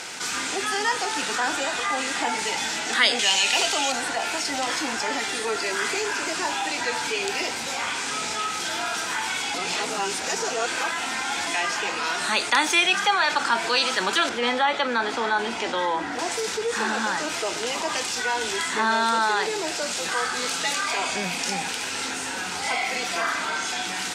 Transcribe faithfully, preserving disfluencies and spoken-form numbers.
普通だときっと男性だとこういう感じでいいんじゃないかなと思うんですが、私の身長ひゃくごじゅうにセンチでたっぷりと着ているアドバンスがその後返してます。はい、男性で着てもやっぱかっこいいですよ。もちろんメンズアイテムなんでそうなんですけど、男性着るとまたちょっと見え方違うんですけど、それでもちょっとこうゆったりと、うんうん、たっぷりと